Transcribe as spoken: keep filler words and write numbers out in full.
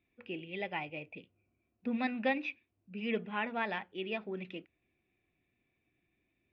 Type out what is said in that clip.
के लिए लगाए गए थे। धूमनगंज भीड़ भाड़ वाला एरिया होने के